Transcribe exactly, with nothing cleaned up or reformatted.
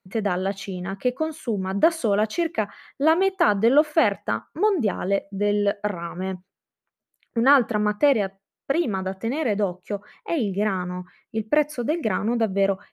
dalla Cina, che consuma da sola circa la metà dell'offerta mondiale del rame. Un'altra materia prima da tenere d'occhio è il grano. Il prezzo del grano davvero